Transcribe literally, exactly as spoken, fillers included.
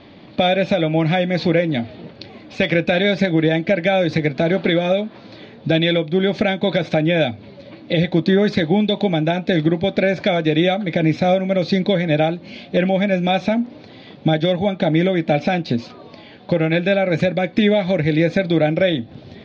Padre Salomón Jaime Sureña. Secretario de Seguridad encargado y secretario privado, Daniel Obdulio Franco Castañeda. Ejecutivo y segundo comandante del Grupo tres Caballería Mecanizado número cinco, General Hermógenes Maza, Mayor Juan Camilo Vital Sánchez. Coronel de la Reserva Activa, Jorge Eliezer Durán Rey.